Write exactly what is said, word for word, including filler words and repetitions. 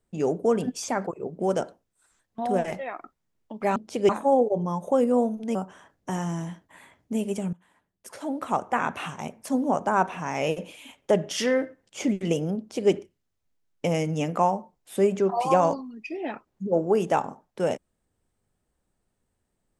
油锅里下过油锅的。哦，这对，样，OK。然后这个，然后我们会用那个呃，那个叫什么葱烤大排，葱烤大排的汁去淋这个呃年糕，所以就比较哦，这样。有味道。对，